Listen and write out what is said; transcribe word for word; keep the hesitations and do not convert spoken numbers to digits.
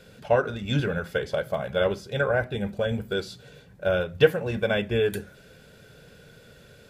part of the user interface, I find. That I was interacting and playing with this uh, differently than I did